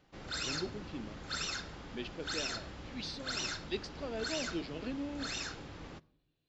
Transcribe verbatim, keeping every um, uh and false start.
J'aime beaucoup le film, hein. Mais je préfère la puissance, l'extravagance de Jean Reno.